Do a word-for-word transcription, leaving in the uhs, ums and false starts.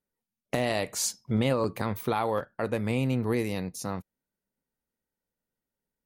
Eggs, milk and flour are the main ingredients.